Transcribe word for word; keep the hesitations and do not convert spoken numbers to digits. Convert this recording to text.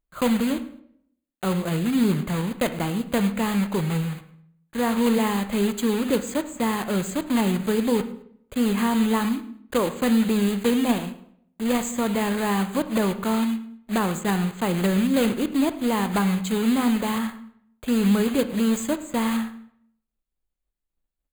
Không biết. Ông ấy nhìn thấu tận đáy tâm can của mình. Rahula thấy chú được xuất gia ở suốt ngày với Bụt thì ham lắm. Cậu phân bí với mẹ. Yasodhara vuốt đầu con, bảo rằng phải lớn lên ít nhất là bằng chú Nanda thì mới được đi xuất gia.